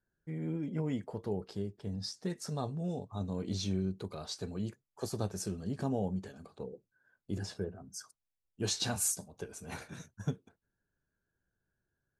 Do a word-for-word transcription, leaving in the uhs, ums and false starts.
いう良いことを経験して、妻も、あの、移住とかしてもいい、子育てするのいいかも、みたいなことを言い出してくれたんですよ。よし、チャンスと思ってですね。